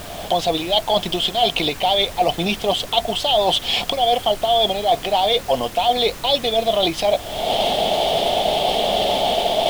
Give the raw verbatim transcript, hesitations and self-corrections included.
responsabilidad constitucional que le cabe a los ministros acusados por haber faltado de manera grave o notable al deber de realizar